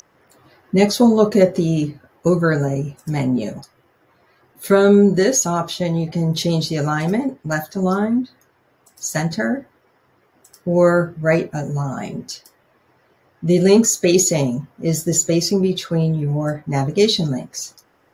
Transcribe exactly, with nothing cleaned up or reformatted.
Next, we'll look at the overlay menu. From this option, you can change the alignment, left aligned, center, or right aligned. The link spacing is the spacing between your navigation links.